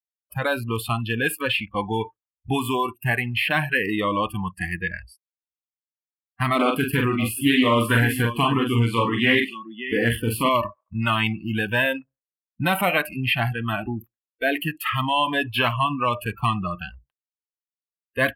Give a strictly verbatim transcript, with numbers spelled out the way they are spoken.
تر از لس آنجلس و شیکاگو بزرگترین شهر ایالات متحده است. حملات تروریستی یازده سپتامبر دو هزار و یک به اختصار ناین ایلون نه فقط این شهر معروف بلکه تمام جهان را تکان دادند. در